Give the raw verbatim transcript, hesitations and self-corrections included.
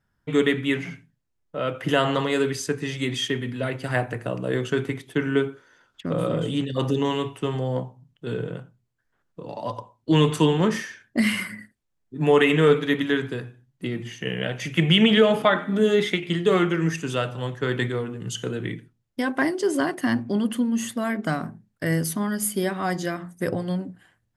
göre bir e, planlama ya da bir strateji geliştirebildiler ki hayatta kaldılar. Yoksa öteki türlü e, Çok zor. yine adını unuttum o e, o- unutulmuş Moraine'i öldürebilirdi diye düşünüyorum. Yani çünkü bir milyon farklı şekilde öldürmüştü zaten o köyde gördüğümüz kadarıyla. Ya bence zaten unutulmuşlar da e, sonra Siyah Ağaca ve onun